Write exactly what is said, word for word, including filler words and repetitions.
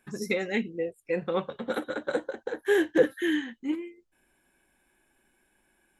もしれないんですけど。ね